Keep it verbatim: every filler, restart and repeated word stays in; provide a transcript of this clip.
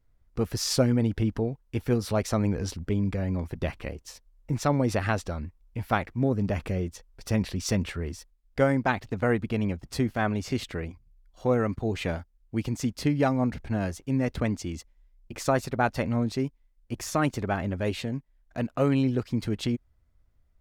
But for so many people, it feels like something that has been going on for decades. In some ways it has done. In fact, more than decades, potentially centuries. Going back to the very beginning of the two families' history, Hoyer and Porsche, we can see two young entrepreneurs in their twenties, excited about technology, excited about innovation, and only looking to achieve